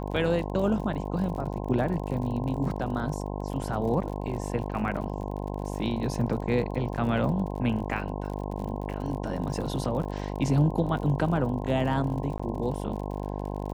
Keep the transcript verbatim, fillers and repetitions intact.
Pero de todos los mariscos en particular, el que a mí me gusta más su sabor es el camarón. Sí, yo siento que el camarón me encanta, me encanta demasiado su sabor. Y si es un, coma, un camarón grande y jugoso,